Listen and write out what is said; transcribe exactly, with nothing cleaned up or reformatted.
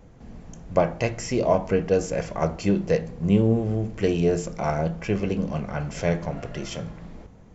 but taxi operators have argued that new players are thribbling on unfair competition